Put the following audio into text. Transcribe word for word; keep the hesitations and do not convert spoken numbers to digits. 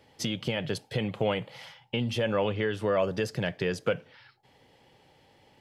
So you can't just pinpoint in general, here's where all the disconnect is. But